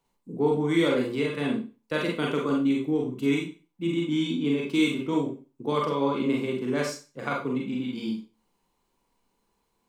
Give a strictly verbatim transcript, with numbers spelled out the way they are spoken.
googu wiyole jeeten tati pentagon ɗi googu keri ɗiɗi ɗi ina keedi dow goto o ina heedi les e hakkunde ɗiɗi ɗi